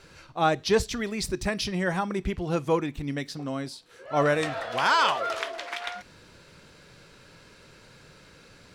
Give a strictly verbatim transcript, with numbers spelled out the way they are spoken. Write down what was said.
Uh, just to release the tension here, how many people have voted? Can you make some noise already? Wow.